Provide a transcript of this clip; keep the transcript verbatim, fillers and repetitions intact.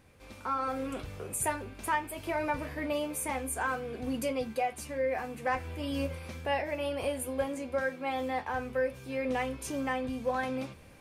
Um, sometimes I can't remember her name since um, we didn't get her um, directly, but her name is Lindsay Bergman, um, birth year nineteen ninety-one.